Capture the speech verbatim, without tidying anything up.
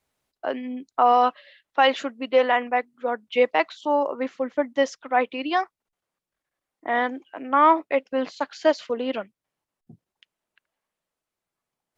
and uh, file should be there landmark.jpg. So we fulfilled this criteria, and now it will successfully run.